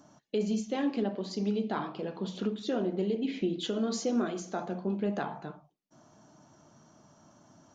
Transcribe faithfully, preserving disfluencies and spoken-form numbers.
Esiste anche la possibilità che la costruzione dell'edificio non sia mai stata completata.